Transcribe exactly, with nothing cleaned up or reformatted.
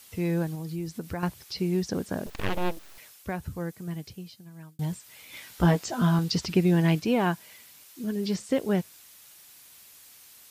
through, and we'll use the breath too. So it's a breath work meditation around this. But um, just to give you an idea, you want to just sit with